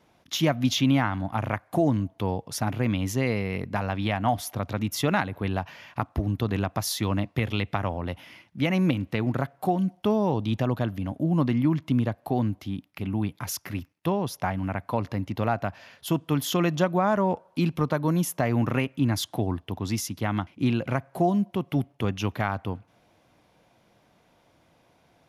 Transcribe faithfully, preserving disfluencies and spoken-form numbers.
ci avviciniamo al racconto sanremese dalla via nostra tradizionale, quella appunto della passione per le parole. Viene in mente un racconto di Italo Calvino, uno degli ultimi racconti che lui ha scritto, sta in una raccolta intitolata Sotto il sole giaguaro. Il protagonista è un re in ascolto, così si chiama il racconto, tutto è giocato